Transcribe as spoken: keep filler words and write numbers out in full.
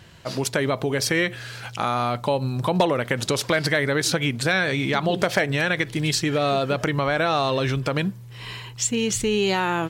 Vostè hi va poder ser. Uh, com, com valora aquests dos plens gairebé seguits? Eh? Hi ha molta fenya eh, en aquest inici de, de primavera a l'Ajuntament? Sí, sí, uh,